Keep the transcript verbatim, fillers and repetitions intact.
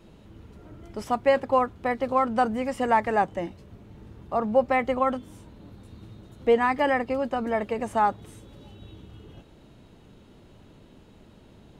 तो सफ़ेद coat petticoat दर्जी के सिला के लाते हैं और वो पेटीकोट पहना के लड़के को, तब लड़के के साथ